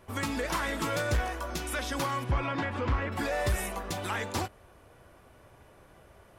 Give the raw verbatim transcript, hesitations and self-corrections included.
in the high grade. Say she want follow me to my place. Like